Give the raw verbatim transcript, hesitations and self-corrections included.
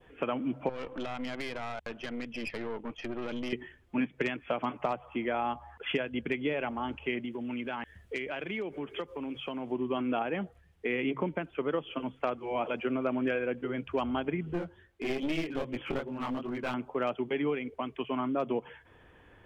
è stata un po' la mia vera G M G, cioè io considero da lì un'esperienza fantastica sia di preghiera ma anche di comunità. E a Rio purtroppo non sono potuto andare, e in compenso però sono stato alla Giornata Mondiale della Gioventù a Madrid e lì l'ho vissuta con una maturità ancora superiore, in quanto sono andato